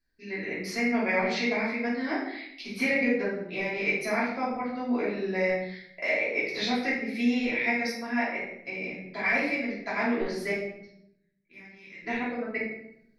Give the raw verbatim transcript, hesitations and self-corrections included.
اللي الإنسان ما بيعرفش يتعافي منها كتيرة جدا. يعني انت عارفة برضو ال- آه، اكتشفت ان في حاجة اسمها الت- آه، التعافي من التعلق الذاتي. يعني ان احنا كنا